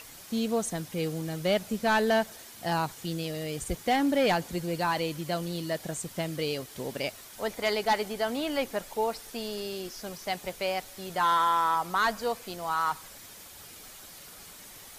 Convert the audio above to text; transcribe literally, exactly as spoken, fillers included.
sempre un vertical a fine settembre e altre due gare di downhill tra settembre e ottobre. Oltre alle gare di downhill i percorsi sono sempre aperti da maggio fino a